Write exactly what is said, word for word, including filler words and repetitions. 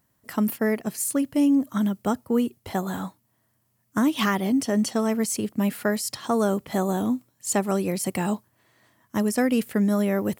comfort of sleeping on a buckwheat pillow. I hadn't until I received my first Hello pillow several years ago. I was already familiar with